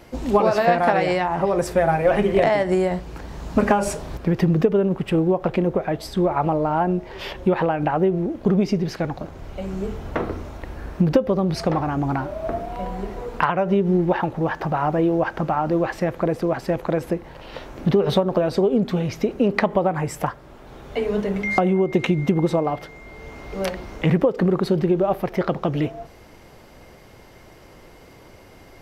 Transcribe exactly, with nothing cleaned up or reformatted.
wala isfeeraariya wala isfeeraariya waxa ciyaar markaas dibadda muddo badan ku joogo aqalkiina ku caajiso amal laan iyo wax la dhacday qurbiisi dib iska noqon muddo badan iska maqnaa maqnaa عرضي وحن كل واحد تبعاضي وواحد تبعاضي وواحد سيف كرستي وواحد سيف كرستي بدو حصان نقطة أسوق أنتو هيستي إن كبدان هيستا أيوة دقيق أيوة دقيق دي بقص الله عبد الريبوت كمرة كسر دقيق بأفر تيقب قبلي